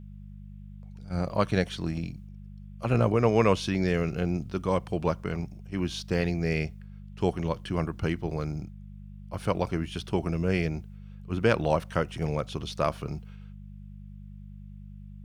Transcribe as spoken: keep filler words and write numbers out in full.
uh, I can actually, I don't know, when I, when I was sitting there and, and the guy, Paul Blackburn, he was standing there talking to like two hundred people, and I felt like he was just talking to me, and it was about life coaching and all that sort of stuff. And